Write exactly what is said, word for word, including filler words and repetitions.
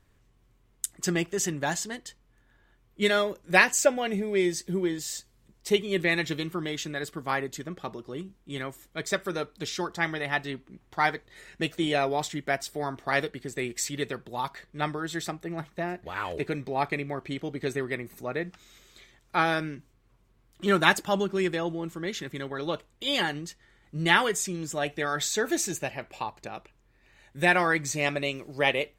to make this investment, you know, that's someone who is, who is taking advantage of information that is provided to them publicly, you know, f- except for the, the short time where they had to private make the uh, Wall Street Bets forum private because they exceeded their block numbers or something like that. Wow. They couldn't block any more people because they were getting flooded. Um, you know, that's publicly available information if you know where to look. And now it seems like there are services that have popped up that are examining Reddit